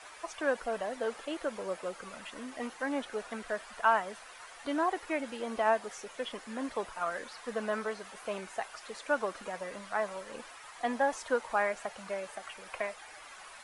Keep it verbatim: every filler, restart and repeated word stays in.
Gasteropoda, though capable of locomotion and furnished with imperfect eyes, do not appear to be endowed with sufficient mental powers for the members of the same sex to struggle together in rivalry, and thus to acquire secondary sexual character.